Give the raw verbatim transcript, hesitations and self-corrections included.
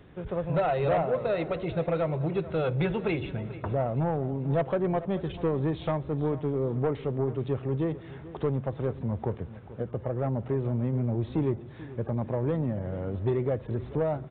Да, и да. работа ипотечной программы будет безупречной. Да, ну необходимо отметить, что здесь шансы будут, больше будет у тех людей, кто непосредственно копит. Эта программа призвана именно усилить это направление, сберегать средства.